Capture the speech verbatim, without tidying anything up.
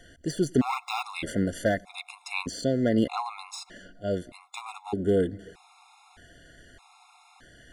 This was the more deadly from the fact that it contained so many elements of indubitable good.